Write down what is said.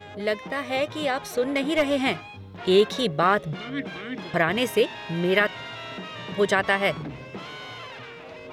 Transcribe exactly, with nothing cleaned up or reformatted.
लगता है कि आप सुन नहीं रहे हैं। एक ही बात दोहराने से मेरा हो जाता है।